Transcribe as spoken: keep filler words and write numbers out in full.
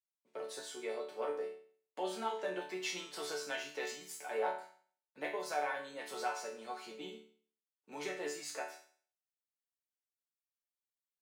procesu jeho tvorby? Poznal ten dotyčný, co se snažíte říct a jak? Nebo v zadání něco zásadního chybí? Můžete získat